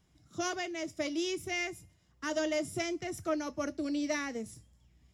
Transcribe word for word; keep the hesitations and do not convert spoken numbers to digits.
jóvenes felices, adolescentes con oportunidades.